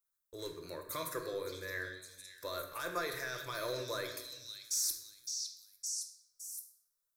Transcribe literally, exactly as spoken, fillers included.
a little bit more comfortable in there. But I might have my own like